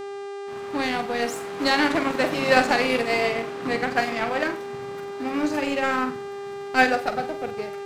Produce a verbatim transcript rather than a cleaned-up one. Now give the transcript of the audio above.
Bueno, pues ya nos hemos decidido a salir de, de casa de mi abuela. Vamos a ir a, a ver los zapatos porque